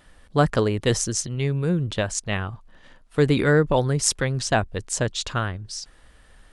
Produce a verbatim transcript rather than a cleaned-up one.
Luckily, this is a new moon just now, for the herb only springs up at such times.